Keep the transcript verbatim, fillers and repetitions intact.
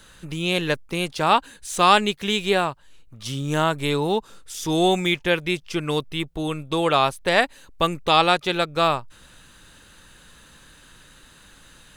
दियें ल'त्तें चा साह् निकली गेआ जि'यां गै ओह् सौ मीटर दी चनौतीपूर्ण दौड़ा आस्तै पंगताला च लग्गा।